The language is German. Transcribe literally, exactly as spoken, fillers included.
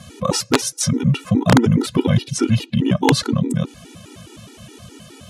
Asbestzement vom Anwendungsbereich dieser Richtlinie ausgenommen werden.